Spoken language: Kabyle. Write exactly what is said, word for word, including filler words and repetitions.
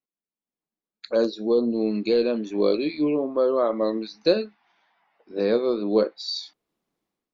Azwel n wungal amezwaru i yura umaru Ɛmer Mezdad d yiḍ d wass.